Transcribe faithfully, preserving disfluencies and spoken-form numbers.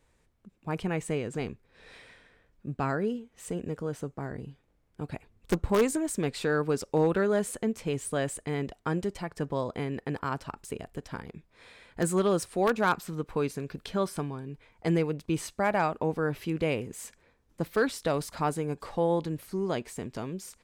Why can't I say his name? Bari? Saint Nicholas of Bari. Okay. The poisonous mixture was odorless and tasteless and undetectable in an autopsy at the time. As little as four drops of the poison could kill someone, and they would be spread out over a few days. The first dose causing a cold and flu-like symptoms,